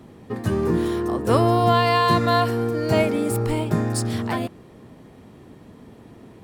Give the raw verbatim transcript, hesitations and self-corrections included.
Although I am a lady's page, I